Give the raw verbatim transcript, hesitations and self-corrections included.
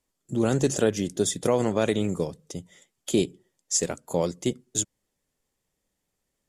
Durante il tragitto si trovano vari lingotti che, se raccolti, sbloccano